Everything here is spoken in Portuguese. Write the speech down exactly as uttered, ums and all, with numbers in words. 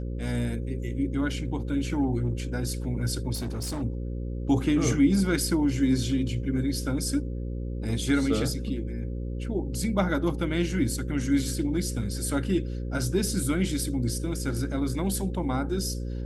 é, eu acho importante eu, eu te dar esse, essa conceituação, porque o Hum, juiz vai ser o juiz de, de primeira instância, é, geralmente esse certo. aqui, é, tipo, o desembargador também é juiz, só que é um juiz de segunda instância. Só que as decisões de segunda instância, elas elas não são tomadas